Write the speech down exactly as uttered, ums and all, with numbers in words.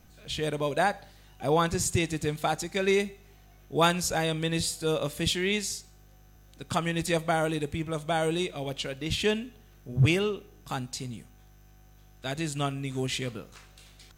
shared about that. I want to state it emphatically. Once I am Minister of Fisheries, the community of Barrowley, the people of Barrowley, our tradition will continue. That is non-negotiable.